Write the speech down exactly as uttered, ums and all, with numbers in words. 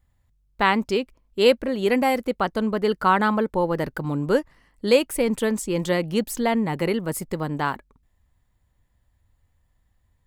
பான்டிக் April இரண்டாயிரத்தி பத்தொன்பதில் காணாமல் போவதற்கு முன்பு லேக்ஸ் என்ட்ரன்ஸ் என்ற கிப்ஸ்லேண்ட் நகரில் வசித்து வந்தார்.